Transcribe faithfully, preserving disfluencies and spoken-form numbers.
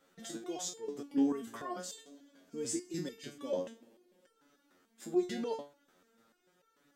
to the gospel of the glory of Christ, who is the image of God. For we do not